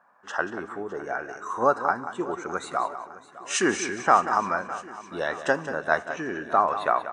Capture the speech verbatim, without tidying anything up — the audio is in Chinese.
陈立夫的眼里，何谈就是个小子？事实上，他们也真的在制造小子。